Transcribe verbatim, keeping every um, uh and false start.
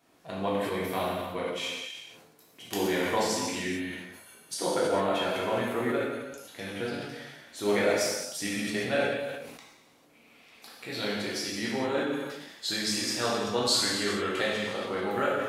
and one cooling fan which just blows the air across the C P U. Still quite warm actually after running for a wee bit. It's kind of interesting. So we'll get that C P U taken out. Okay, so I'm going to take the C P U board out. So you can see it's held in one screw here with a retention clip going over it.